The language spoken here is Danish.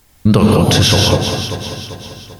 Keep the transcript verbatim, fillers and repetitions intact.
Undergrund til sover.